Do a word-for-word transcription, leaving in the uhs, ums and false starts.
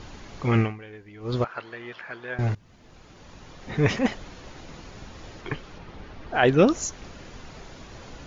Como en nombre de Dios, bajarle ahí el jale a... ¿Hay dos?